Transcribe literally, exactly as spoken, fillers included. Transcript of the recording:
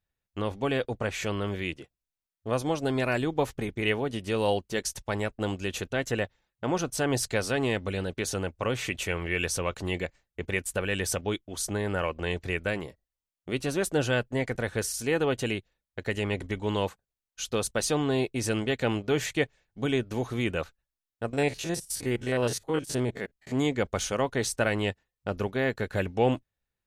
но в более упрощенном виде. Возможно, Миролюбов при переводе делал текст понятным для читателя, а может, сами сказания были написаны проще, чем Велесова книга, и представляли собой устные народные предания. Ведь известно же от некоторых исследователей, академик Бегунов, что спасенные Изенбеком дочки были двух видов. Одна их часть скреплялась кольцами, как книга, по широкой стороне, а другая, как альбом,